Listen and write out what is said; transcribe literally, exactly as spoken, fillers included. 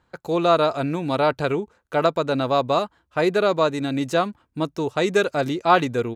ಕೋಲಾರ ಅನ್ನು ಮರಾಠರು, ಕಡಪದ ನವಾಬ, ಹೈದರಾಬಾದಿನ ನಿಜಾಂ ಮತ್ತು ಹೈದರ್ ಅಲಿ ಆಳಿದರು.